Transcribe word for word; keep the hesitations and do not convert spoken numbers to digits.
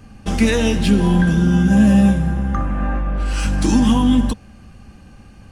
के जो मिलने तू हमको